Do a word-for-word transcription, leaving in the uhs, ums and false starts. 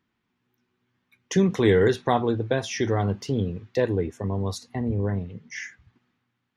Toonclear is probably the best shooter on the team, deadly from almost any range.